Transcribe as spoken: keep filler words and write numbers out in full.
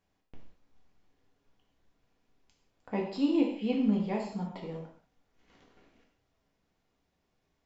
какие фильмы я смотрел